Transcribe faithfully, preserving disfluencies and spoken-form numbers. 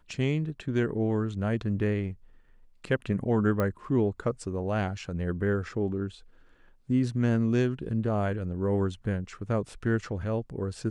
chained to their oars night and day, kept in order by cruel cuts of the lash on their bare shoulders, these men lived and died on the rower's bench without spiritual help or assistance.